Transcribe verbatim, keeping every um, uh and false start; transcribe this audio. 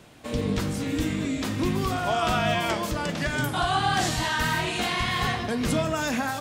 All I am. All I am. And all I have.